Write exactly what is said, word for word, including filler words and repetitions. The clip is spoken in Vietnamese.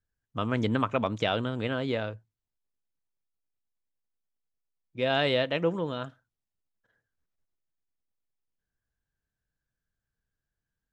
Mà mà nhìn nó mặt nó bậm trợn nữa, nghĩ nó nãy giờ. Ghê vậy, đáng đúng luôn à.